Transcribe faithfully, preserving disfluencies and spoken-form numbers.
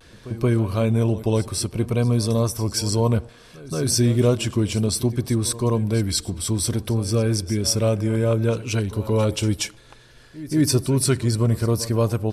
Pa i u H N L-u polako se pripremaju za nastavak sezone. Znaju se igrači koji će nastupiti u skorom Davis Cup susretu, za S B S radio javlja Željko Kovačević. Ivica Tucak, izborni hrvatski vaterpolo